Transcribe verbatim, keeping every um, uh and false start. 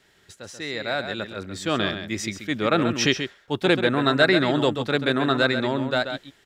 Stasera della trasmissione di Sigfrido Ranucci potrebbe non andare in onda o potrebbe non andare in onda